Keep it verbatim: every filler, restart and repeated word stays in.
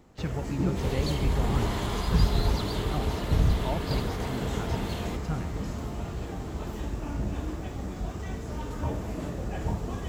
Of what we know today will be gone. All thanks to the passage of time.